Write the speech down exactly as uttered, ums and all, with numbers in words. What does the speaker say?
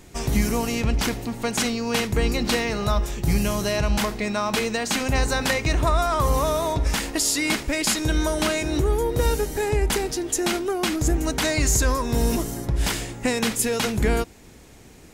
You don't even trip when friends say you ain't bringing Jay along. You know that I'm working, I'll be there soon as I make it home. Is she patient in my waiting room? Never pay attention to the rumors and what they assume. And until them girls